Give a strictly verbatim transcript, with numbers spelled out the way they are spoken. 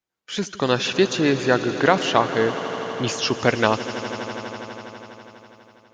Wszystko na świecie jest jak gra w szachy, mistrzu Pernat.